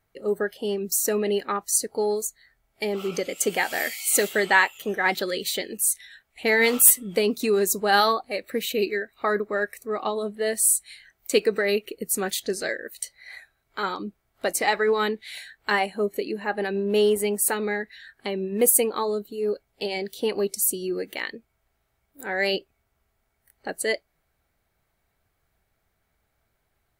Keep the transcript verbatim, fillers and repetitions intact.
We overcame so many obstacles, and we did it together. So for that, congratulations. Parents, thank you as well. I appreciate your hard work through all of this. Take a break. It's much deserved. Um, but to everyone, I hope that you have an amazing summer. I'm missing all of you and can't wait to see you again. All right. That's it.